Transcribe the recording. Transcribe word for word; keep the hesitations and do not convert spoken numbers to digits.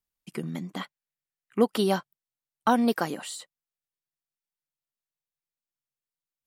kaksikymmentä. Lukija Annika Jos.